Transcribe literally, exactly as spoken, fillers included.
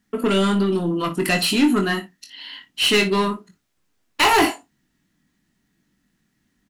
procurando no, no aplicativo, né? Chegou... É!